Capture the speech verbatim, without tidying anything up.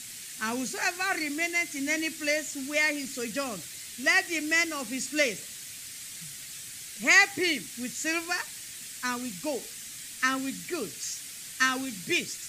And whosoever remaineth in any place where he sojourned, let the men of his place help him with silver and with gold and with goods and with beasts